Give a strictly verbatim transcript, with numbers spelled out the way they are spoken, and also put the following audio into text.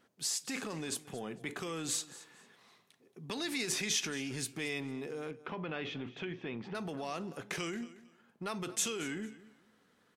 stick on this point because Bolivia's history has been a combination of two things. Number one, a coup. Number two,